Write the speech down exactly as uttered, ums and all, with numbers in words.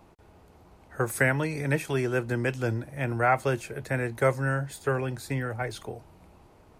Her family initially lived in Midland and Ravlich attended Governor Stirling Senior High School.